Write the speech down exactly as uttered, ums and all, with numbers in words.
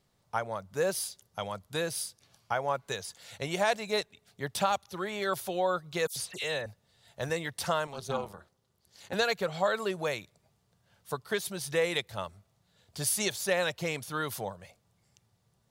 I want this, I want this, I want this. And you had to get your top three or four gifts in, and then your time was over. And then I could hardly wait for Christmas Day to come to see if Santa came through for me.